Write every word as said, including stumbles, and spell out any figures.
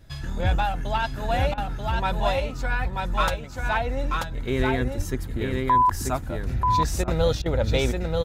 We're about a block away. About a block my boy A-Track. My boy I'm excited. I'm eight A M to six P M eight A M to six P M She's sitting in the middle of the street with her baby.